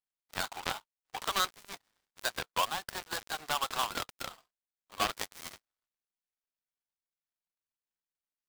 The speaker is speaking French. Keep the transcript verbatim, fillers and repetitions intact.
Calcula. Autrement dit, ça fait pas mal que vous êtes dans votre enveloppe.